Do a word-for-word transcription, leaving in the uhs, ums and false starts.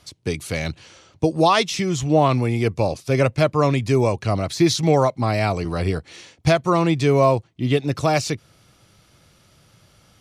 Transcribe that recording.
Big fan. But why choose one when you get both? They got a pepperoni duo coming up. See, this is more up my alley right here. Pepperoni duo. You're getting the classic